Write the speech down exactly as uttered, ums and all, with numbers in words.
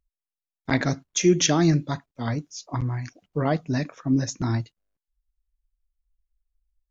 I got two giant bug bites on my right leg from last night.